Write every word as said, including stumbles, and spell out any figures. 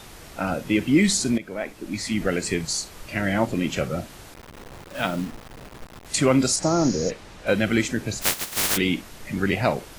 Uh, the abuse and neglect that we see relatives carry out on each other, um, to understand it, an evolutionary perspective really, can really help.